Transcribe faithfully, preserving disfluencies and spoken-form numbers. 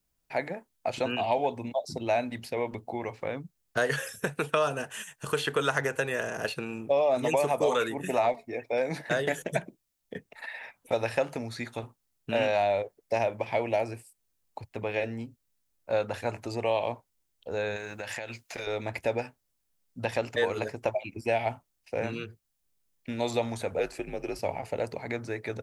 حاجة عشان امم أعوض النقص اللي عندي بسبب الكورة، فاهم؟ ايوه. لو انا هخش كل حاجه تانية عشان اه أنا ينسوا بقى هبقى الكوره دي. مشهور بالعافية، فاهم؟ ايوه. فدخلت موسيقى. امم آه كنت بحاول أعزف، كنت بغني. آه دخلت زراعة. آه دخلت آه، مكتبة. دخلت حلو بقول ده. لك تبع الإذاعة، فاهم؟ امم ننظم مسابقات في المدرسة وحفلات وحاجات زي كده.